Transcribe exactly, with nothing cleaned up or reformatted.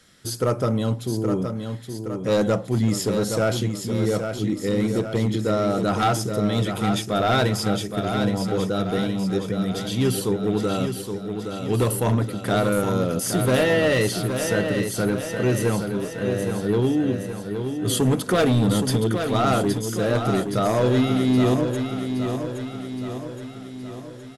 esse tratamento, esse tratamento é, da polícia, é, você da acha polícia, que você acha que é, independe da, da raça da, também, de quem eles pararem? Você acha que eles vão abordar bem independente disso, ou da, ou da forma que o cara se veste, etcétera? Por exemplo, é, eu, eu sou muito clarinho, né? Tenho olho claro, etc e tal, e eu não